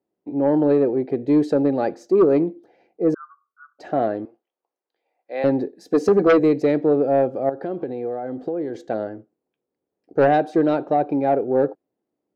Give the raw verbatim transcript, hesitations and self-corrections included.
normally that we could do something like stealing is time. And specifically the example of, of our company or our employer's time. Perhaps you're not clocking out at work